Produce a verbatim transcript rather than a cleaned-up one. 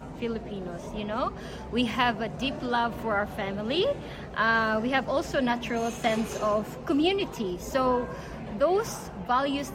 Filipinos, you know, we have a deep love for our family. Uh, we have also natural sense of community. So those values